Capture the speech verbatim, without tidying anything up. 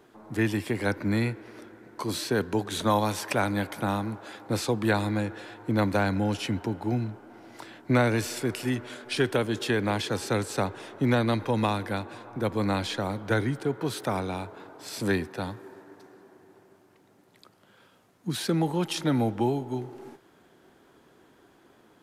Velikega dne, ko se Bog znova sklanja k nam, nas objame in nam daje moč in pogum. Naj razsvetli še ta večer naša srca in naj nam pomaga, da bo naša daritev postala sveta. Vsemogočnemu Bogu,